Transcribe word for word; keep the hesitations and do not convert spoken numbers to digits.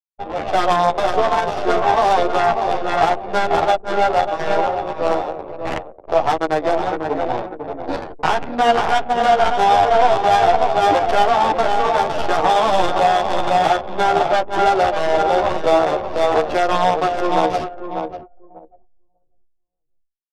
أن العقل لموعود وكرامتنا الشهادة أن العقل لموعود وكرامتنا